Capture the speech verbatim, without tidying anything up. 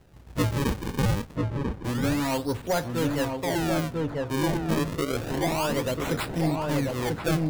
Now reflectors are reflectors are moving to the side about sixteen point